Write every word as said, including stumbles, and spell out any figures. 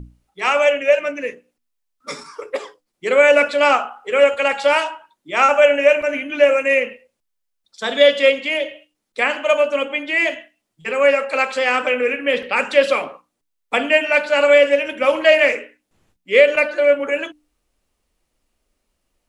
యాభై రెండు వేల మందిని ఇరవై లక్షల ఇరవై ఒక్క లక్ష యాభై రెండు వేల మంది ఇండ్లు లేవని సర్వే చేయించి కేంద్ర ప్రభుత్వం ఒప్పించి ఇరవై ఒక్క లక్ష యాభై రెండు వేలు మేము స్టార్ట్ చేసాం. పన్నెండు లక్షల అరవై ఐదు వేలు గ్రౌండ్ అయినాయి. ఏడు లక్షల ఇరవై మూడు వేలు